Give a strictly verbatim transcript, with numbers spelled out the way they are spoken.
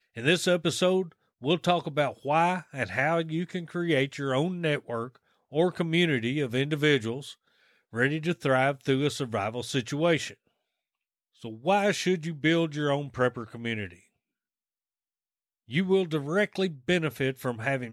In this episode, we'll talk about why and how you can create your own network or community of individuals ready to thrive through a survival situation. So why should you build your own prepper community? You will directly benefit from having